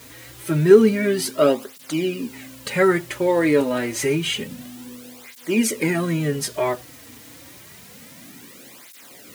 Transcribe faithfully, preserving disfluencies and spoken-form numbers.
familiars of deterritorialization. These aliens are